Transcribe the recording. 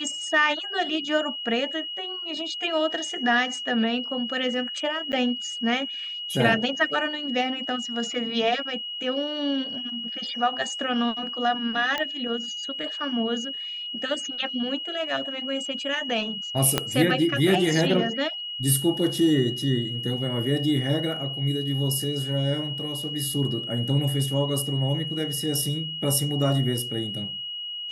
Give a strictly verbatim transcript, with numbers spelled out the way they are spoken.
saindo ali de Ouro Preto, tem, a gente tem outras cidades também, como por exemplo Tiradentes, né? Certo. Tiradentes agora no inverno, então se você vier, vai ter um, um festival gastronômico lá maravilhoso, super famoso. Então, assim, é muito legal também conhecer Tiradentes. Nossa, Você via vai de, ficar via de dez dias, regra, né? desculpa te, te interromper, mas via de regra, a comida de vocês já é um troço absurdo. Ah, então, no festival gastronômico deve ser assim para se mudar de vez para aí, então.